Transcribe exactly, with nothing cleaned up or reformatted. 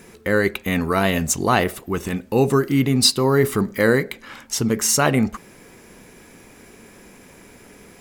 Eric and Ryan's life with an overeating story from Eric, some exciting